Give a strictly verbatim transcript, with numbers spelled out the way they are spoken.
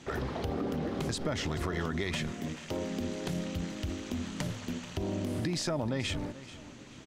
especially for irrigation. Desalination